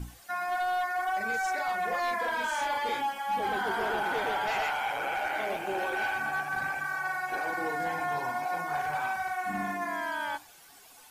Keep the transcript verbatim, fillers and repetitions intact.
And it's Scott, what you got me sucking? Oh boy. Oh my god.